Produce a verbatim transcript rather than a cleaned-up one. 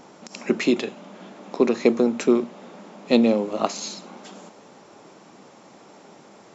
repeated could happen to any of us.